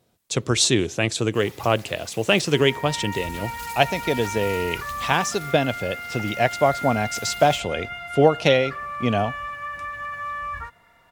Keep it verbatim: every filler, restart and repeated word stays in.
to pursue? Thanks for the great podcast. Well, thanks for the great question, Daniel. I think it is a passive benefit to the Xbox One X, especially four K, you know,